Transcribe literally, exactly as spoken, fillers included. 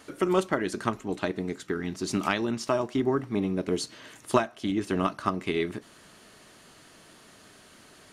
For the most part, it's a comfortable typing experience. It's an island-style keyboard, meaning that there's flat keys, they're not concave.